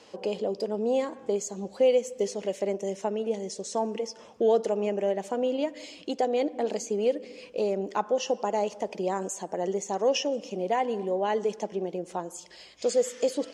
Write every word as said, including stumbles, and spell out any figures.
Lo que es la autonomía de esas mujeres, de esos referentes de familias, de esos hombres u otro miembro de la familia, y también el recibir eh, apoyo para esta crianza, para el desarrollo en general y global de esta primera infancia. Entonces, es